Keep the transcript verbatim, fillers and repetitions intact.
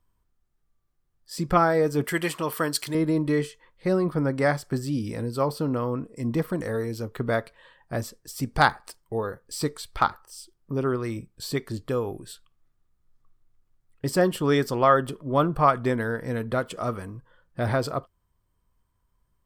Cipaille is a traditional French-Canadian dish hailing from the Gaspésie and is also known in different areas of Quebec as cipat or six pats, literally six doughs. Essentially, it's a large one-pot dinner in a Dutch oven that has up